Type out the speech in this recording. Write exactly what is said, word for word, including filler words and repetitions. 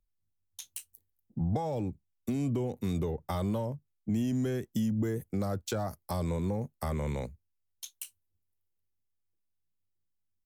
Bọọlụ ndụ ndụ anọ n'ime igbe na-acha anụnụ anụnụ.